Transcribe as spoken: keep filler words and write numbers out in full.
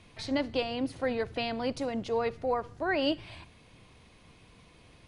Of games for your family to enjoy for free.